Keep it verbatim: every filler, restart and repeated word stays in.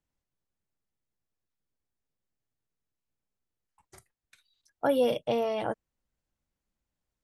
Oye, eh,